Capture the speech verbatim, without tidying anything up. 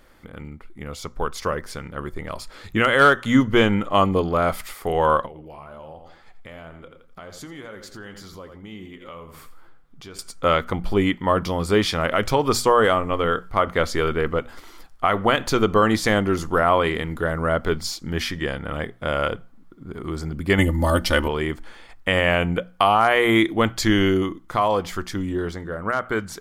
and, you know, support strikes and everything else. You know, Eric, you've been on the left for a while, and I assume you had experiences like me of just uh, complete marginalization. I, I told this story on another podcast the other day, but I went to the Bernie Sanders rally in Grand Rapids, Michigan, and I uh, it was in the beginning of March, I believe. And I went to college for two years in Grand Rapids,